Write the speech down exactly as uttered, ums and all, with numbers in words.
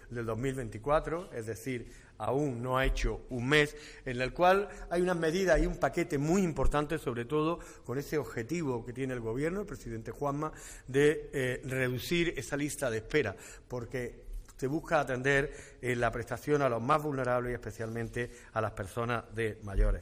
del dos mil veinticuatro, es decir, aún no ha hecho un mes, en el cual hay unas medidas y un paquete muy importante, sobre todo con ese objetivo que tiene el Gobierno, el presidente Juanma, de eh, reducir esa lista de espera, porque se busca atender eh, la prestación a los más vulnerables y especialmente a las personas de mayores.